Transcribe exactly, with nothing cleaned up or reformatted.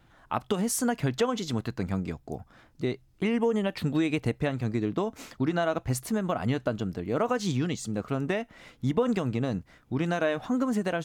압도했으나 결정을 지지 못했던 경기였고 이제 일본이나 중국에게 대패한 경기들도 우리나라가 베스트 멤버는 아니었다는 점들 여러 가지 이유는 있습니다. 그런데 이번 경기는 우리나라의 황금 세대를